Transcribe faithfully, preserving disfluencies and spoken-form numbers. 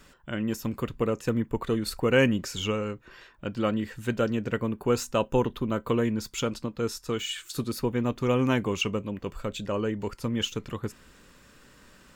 nie są korporacjami pokroju Square Enix, że dla nich wydanie Dragon Questa, portu na kolejny sprzęt, no to jest coś w cudzysłowie naturalnego, że będą to pchać dalej, bo chcą jeszcze trochę